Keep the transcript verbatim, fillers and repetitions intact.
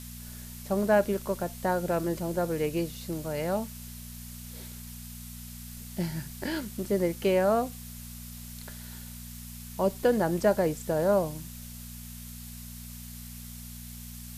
정답일 것 같다 그러면 정답을 얘기해 주시는 거예요. 문제 낼게요. 어떤 남자가 있어요.